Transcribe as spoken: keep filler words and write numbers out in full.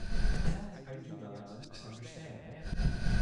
I do not understand.